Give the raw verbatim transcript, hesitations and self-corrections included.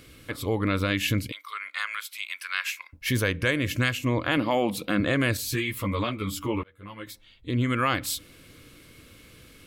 rights organisations, including Amnesty International. She's a Danish national and holds an M S c from the London School of Economics in Human Rights.